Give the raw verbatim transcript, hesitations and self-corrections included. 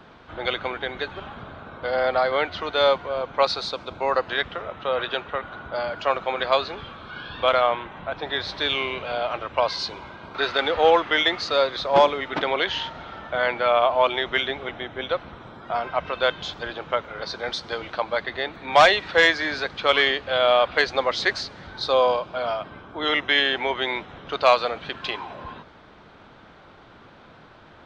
Bengali community engagement, and I went through the uh, process of the board of director of uh, Regent Park uh, Toronto Community Housing, but um, I think it's still uh, under processing. This is the new old buildings, uh, this all will be demolished, and uh, all new building will be built up, and after that the Regent Park residents, they will come back again. My phase is actually uh, phase number six, so uh, we will be moving two thousand fifteen.